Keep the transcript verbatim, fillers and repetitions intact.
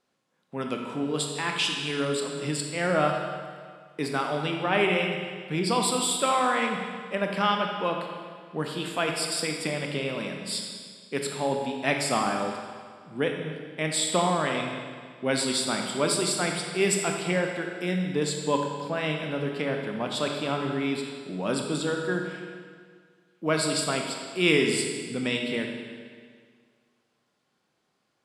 One of the coolest action heroes of his era is not only writing, but he's also starring in a comic book where he fights satanic aliens. It's called The Exiled, written and starring Wesley Snipes. Wesley Snipes is a character in this book playing another character. Much like Keanu Reeves was Berserker, Wesley Snipes is the main character.